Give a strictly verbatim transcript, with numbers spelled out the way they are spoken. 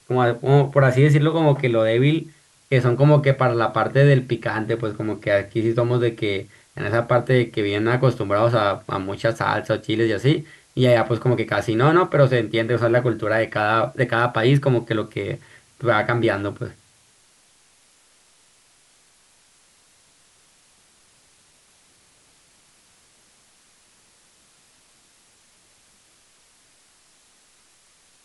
como, como por así decirlo, como que lo débil, que son como que para la parte del picante, pues como que aquí sí somos de que en esa parte de que vienen acostumbrados a, a mucha salsa o chiles y así, y allá pues como que casi no, no, pero se entiende, o sea, la cultura de cada, de cada país como que lo que va cambiando, pues.